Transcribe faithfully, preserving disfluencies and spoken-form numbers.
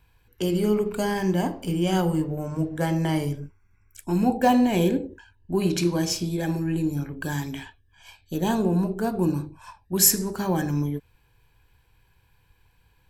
ery'Oluganda eryaweebwa omugga Nile. Omugga Nile guyitibwa Kiyira mu lulimi Oluganda era ng'omugga guno gusibuka wano mu